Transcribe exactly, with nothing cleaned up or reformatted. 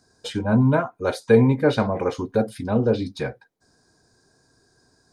relacionant-ne les tècniques amb el resultat final desitjat.